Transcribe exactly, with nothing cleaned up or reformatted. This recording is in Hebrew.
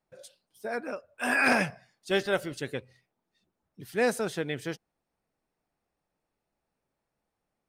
בסדר, ששת אלפים שקל. לפני עשר שנים, ששת